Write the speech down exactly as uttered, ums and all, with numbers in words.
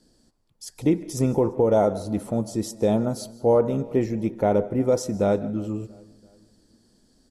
Scripts incorporados de fontes externas podem prejudicar a privacidade dos usuários.